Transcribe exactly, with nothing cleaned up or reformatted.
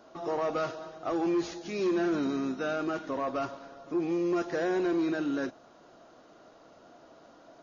مقربة أو مسكينا ذا متربة ثم كان من الذين